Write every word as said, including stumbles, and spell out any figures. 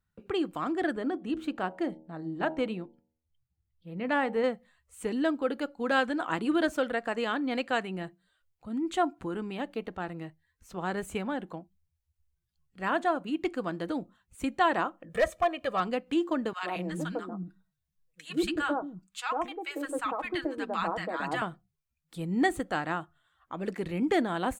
எப்படி வாங்குறதுன்னு தீப்ஷிகாக்கு நல்லா தெரியும். என்னடா இது, செல்லம் கொடுக்க கூடாதுன்னு அறிவுரை சொல்ற கதையான்னு நினைக்காதீங்க. கொஞ்சம் பொறுமையா கேட்டு பாருங்க, சுவாரஸ்யமா இருக்கும். ராஜா வீட்டுக்கு வந்ததும் சித்தாரா ட்ரெஸ் பண்ணிட்டு வாங்க, டீ கொண்டு வரேன்னு சொன்னான். தீப்ஷிகா சாக்லேட் வேஃபர் சாப்பிட்டு இருந்ததை பார்த்த ராஜா, என்ன சித்தாரா, அவளுக்கு ரெண்டு நாளா